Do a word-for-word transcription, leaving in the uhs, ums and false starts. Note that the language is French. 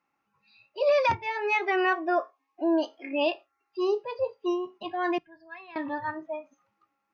Il est la dernière demeure d'Homéret, fille, petite-fille et grande épouse royale de Ramsès.